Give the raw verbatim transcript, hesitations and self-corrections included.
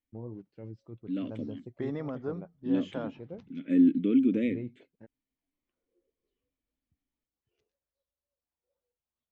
مور وترافيس سكوت لا والكلام ده طبعا سكة Benim واضح adım ولا لا طبعا Yaşar. كده لا، ال- دول جداد دريك